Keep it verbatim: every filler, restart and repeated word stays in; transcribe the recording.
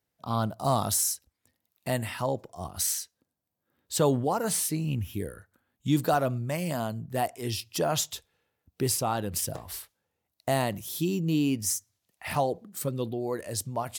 on us and help us. So what a scene here. You've got a man that is just beside himself, and he needs help from the Lord as much